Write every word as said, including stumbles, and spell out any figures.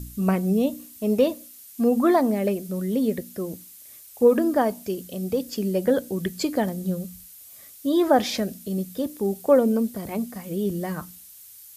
മഞ്ഞ് എൻ്റെ മുകുളങ്ങളെ നുള്ളിയെടുത്തു. കൊടുങ്കാറ്റ് എൻ്റെ ചില്ലകൾ ഒടിച്ചു കളഞ്ഞു. ഈ വർഷം എനിക്ക് പൂക്കളൊന്നും തരാൻ കഴിയില്ല.